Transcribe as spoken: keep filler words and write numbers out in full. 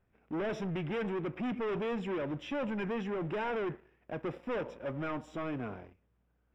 The lesson begins with the people of Israel, the children of Israel gathered at the foot of Mount Sinai.